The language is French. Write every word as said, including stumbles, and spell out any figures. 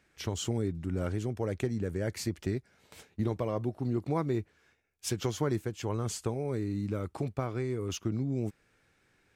chanson et de la raison pour laquelle il avait accepté. Il en parlera beaucoup mieux que moi, mais cette chanson, elle est faite sur l'instant et il a comparé euh, ce que nous, on